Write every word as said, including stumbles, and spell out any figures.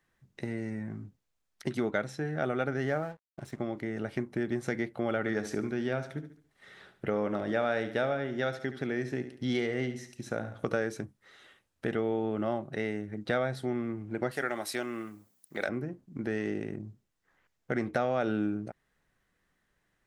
eh, equivocarse al hablar de Java, así como que la gente piensa que es como la abreviación de JavaScript, pero no, Java es Java y JavaScript se le dice E A, quizás J S, pero no, eh, Java es un lenguaje de programación grande, de, orientado al